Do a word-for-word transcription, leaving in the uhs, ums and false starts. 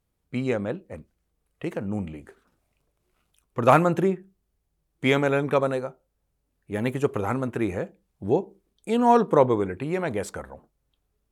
P M L N, ٹھیک ہے, نون league. Pradhan Mantri P M L N کا بنے گا, یعنی کہ جو پردھان منتری ہے وہ ان آل پروبیبلٹی, یہ میں گیس کر رہا ہوں,